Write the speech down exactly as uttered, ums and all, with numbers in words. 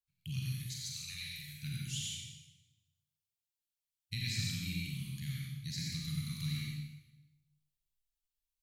toimituksestani täysin. Edessä oli viikonlukea ja sen takana Katai.